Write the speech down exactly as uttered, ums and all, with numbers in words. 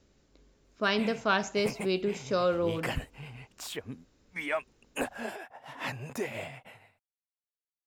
Find the fastest way to Shore Road. 이건 좀 위험. 안 돼.